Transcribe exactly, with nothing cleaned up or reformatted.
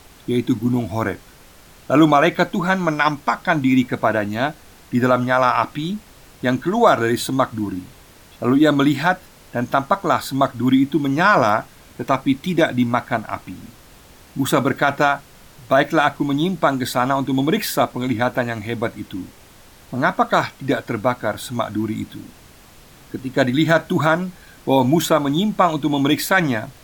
yaitu Gunung Horeb. Lalu malaikat Tuhan menampakkan diri kepadanya di dalam nyala api yang keluar dari semak duri. Lalu ia melihat, dan tampaklah semak duri itu menyala, tetapi tidak dimakan api. Musa berkata, "Baiklah, aku menyimpang ke sana untuk memeriksa penglihatan yang hebat itu. Mengapakah tidak terbakar semak duri itu?" Ketika dilihat Tuhan bahwa Musa menyimpang untuk memeriksanya,